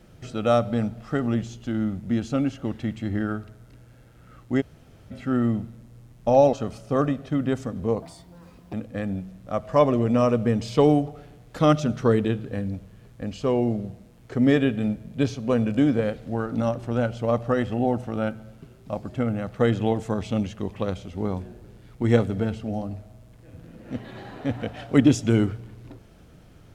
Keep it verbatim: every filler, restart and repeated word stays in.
that I've been privileged to be a Sunday school teacher here. We went through all of thirty-two different books, and, and I probably would not have been so concentrated and and so committed and disciplined to do that were it not for that. So I praise the Lord for that opportunity. I praise the Lord for our Sunday school class as well. We have the best one. We just do.